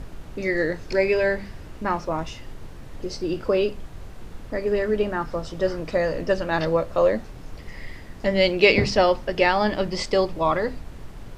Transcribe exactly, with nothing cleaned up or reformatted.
your regular mouthwash. Just the Equate regular everyday mouthwash. It doesn't care. It doesn't matter what color. And then get yourself a gallon of distilled water.